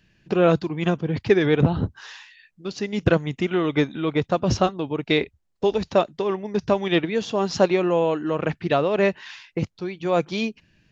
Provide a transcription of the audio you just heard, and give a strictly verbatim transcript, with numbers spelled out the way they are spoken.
dentro de la turbina, pero es que de verdad no sé ni transmitirlo lo que, lo que está pasando, porque todo está, todo el mundo está muy nervioso, han salido los, los respiradores, estoy yo aquí.